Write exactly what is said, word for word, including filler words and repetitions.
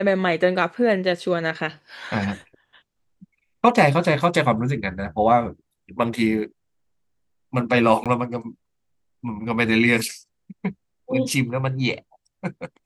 แบบใหม่จนกว่าเพื่อนจะชวนนะคะอ่าเข้าใจเข้าใจเข้าใจความรู้สึกกันนะเพราะว่าบางทีมันไปลองแล้วมันก็มันก็ไม่ได้เรื่อง อื มันชิมมแล้วมันแย่